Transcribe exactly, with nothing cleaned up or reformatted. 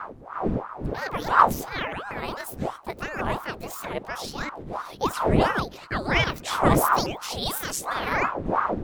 I'm sorry, Ernest, but the life of discipleship is really a lot of trusting Jesus there.